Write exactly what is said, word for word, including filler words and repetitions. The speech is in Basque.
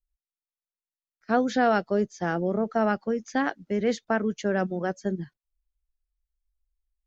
Kausa bakoitza, borroka bakoitza, bere esparrutxora mugatzen da.